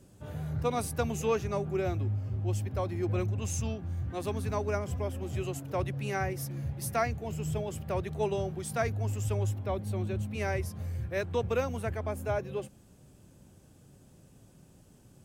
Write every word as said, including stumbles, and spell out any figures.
Então nós estamos hoje inaugurando o Hospital de Rio Branco do Sul, nós vamos inaugurar nos próximos dias o Hospital de Pinhais, está em construção o Hospital de Colombo, está em construção o Hospital de São José dos Pinhais, é, dobramos a capacidade do hospital.